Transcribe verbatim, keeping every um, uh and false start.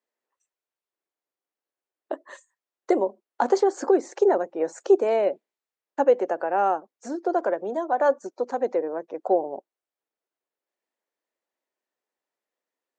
でも、私はすごい好きなわけよ。好きで食べてたから、ずっとだから見ながらずっと食べてるわけ、コーンを。